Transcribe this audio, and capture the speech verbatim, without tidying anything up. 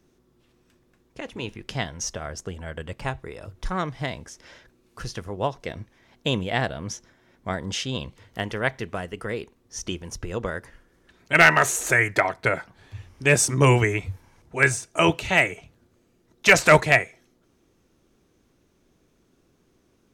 Catch Me If You Can stars Leonardo DiCaprio, Tom Hanks, Christopher Walken, Amy Adams, Martin Sheen, and directed by the great Steven Spielberg. And I must say, Doctor, this movie was okay. Just okay.